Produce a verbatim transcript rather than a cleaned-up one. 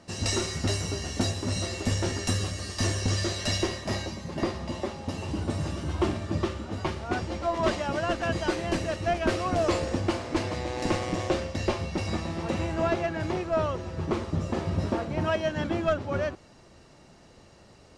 Por eso.